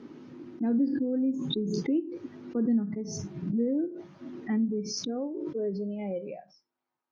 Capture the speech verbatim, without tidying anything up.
Now the school is district for the Knoxville and Bristow, Virginia areas.